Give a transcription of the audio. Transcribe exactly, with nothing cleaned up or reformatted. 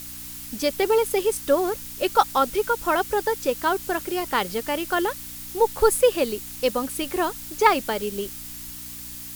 ଯେତେବେଳେ ସେହି ଷ୍ଟୋର୍ ଏକ ଅଧିକ ଫଳପ୍ରଦ ଚେକ୍ଆଉଟ୍ ପ୍ରକ୍ରିୟା କାର୍ଯ୍ୟକାରୀ କଲା, ମୁଁ ଖୁସି ହେଲି ଏବଂ ଶୀଘ୍ର ଯାଇପାରିଲି।